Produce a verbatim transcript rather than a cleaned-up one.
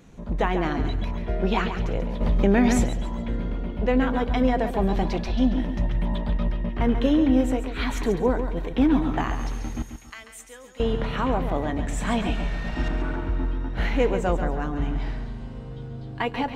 Dynamic, reactive, immersive. They're not like any other form of entertainment. And game music has to work within all that and still be powerful and exciting. It was overwhelming. I kept